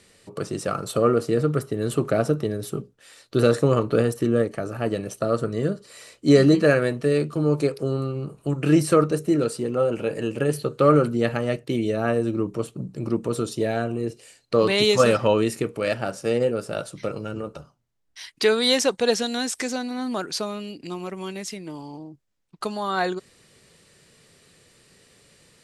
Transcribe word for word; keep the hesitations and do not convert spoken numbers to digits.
Pues si se van solos y eso, pues tienen su casa, tienen su... Tú sabes cómo son todo ese estilo de casas allá en Estados Unidos. Y es Ujú. literalmente como que un, un resort estilo cielo del re- el resto. Todos los días hay actividades, grupos, grupos sociales, todo Ve y tipo eso. de hobbies que puedes hacer. O sea, súper una nota. Yo vi eso, pero eso no es que son unos mor- son no mormones, sino como algo